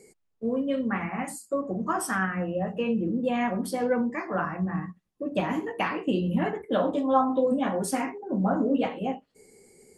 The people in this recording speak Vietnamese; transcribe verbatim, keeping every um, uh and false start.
Ui, nhưng mà tôi cũng có xài kem dưỡng da cũng serum các loại mà tôi chả thấy nó cải thiện hết cái lỗ chân lông tôi nha. Buổi sáng mới ngủ dậy á